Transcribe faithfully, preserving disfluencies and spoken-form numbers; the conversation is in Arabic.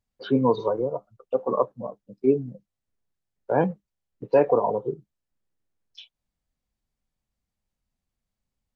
تخينة صغيرة، انت بتاكل قطمة قطمتين، فاهم؟ بتاكل على طول.